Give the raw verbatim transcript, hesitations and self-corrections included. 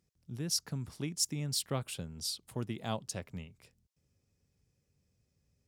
This completes the instructions for the out technique.